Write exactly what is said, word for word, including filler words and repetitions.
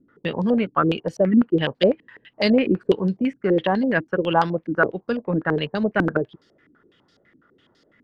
में उन्होंने कौमी असम्बली के हक़ एन ए एक सौ उनतीस के रिटर्निंग अफसर गुलाम मुर्तज़ा उप्पल को हटाने का मुतालबा किया।